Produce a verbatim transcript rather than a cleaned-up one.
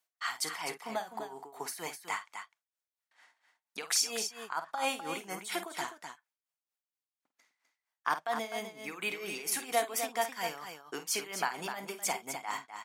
아주 달콤하고 고소했다. 역시 아빠의 요리는 최고다. 아빠는 요리를 예술이라고 생각하여 음식을 많이 만들지 않는다.